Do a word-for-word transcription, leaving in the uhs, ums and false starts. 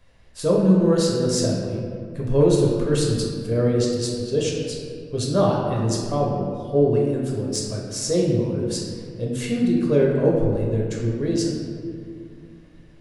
So numerous an assembly, composed of persons of various dispositions, was not, it is probable, wholly influenced by the same motives, and few declared openly their true reason.